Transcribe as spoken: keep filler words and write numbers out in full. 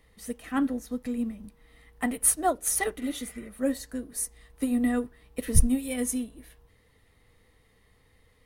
as the candles were gleaming, and it smelt so deliciously of roast goose, for you know it was New Year's Eve.